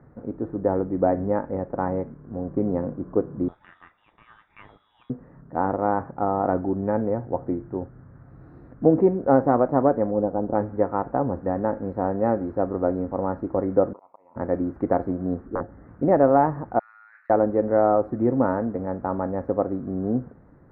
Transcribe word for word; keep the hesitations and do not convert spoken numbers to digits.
itu sudah lebih banyak ya trayek mungkin yang ikut di ke arah uh, Ragunan ya waktu itu. Mungkin uh, sahabat-sahabat yang menggunakan Transjakarta, Mas Dana misalnya bisa berbagi informasi koridor yang ada di sekitar sini. Nah, ini adalah uh, Jalan Jenderal Sudirman dengan tamannya seperti ini.